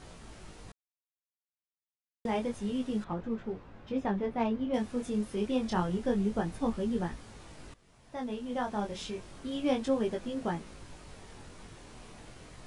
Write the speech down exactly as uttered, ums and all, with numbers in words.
来得及预定好住处，只想着在医院附近随便找一个旅馆凑合一晚。但没预料到的是，医院周围的宾馆